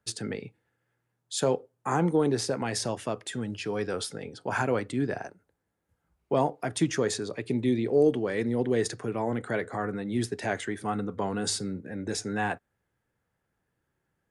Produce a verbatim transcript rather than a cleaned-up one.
to me. So I'm going to set myself up to enjoy those things. Well, how do I do that? Well, I have two choices. I can do the old way, and the old way is to put it all on a credit card and then use the tax refund and the bonus and, and this and that.